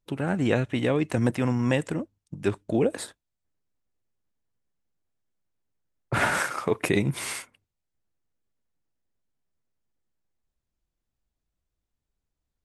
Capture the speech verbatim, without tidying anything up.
natural y has pillado y te has metido en un metro de oscuras. Ok.